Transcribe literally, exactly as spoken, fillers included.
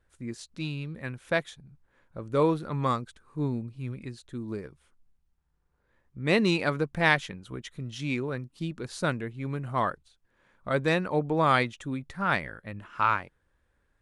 for the esteem and affection of those amongst whom he is to live. Many of the passions which congeal and keep asunder human hearts are then obliged to retire and hide.